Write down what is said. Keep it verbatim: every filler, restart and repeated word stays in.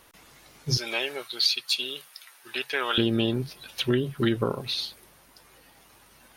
The name of the city literally means "three rivers".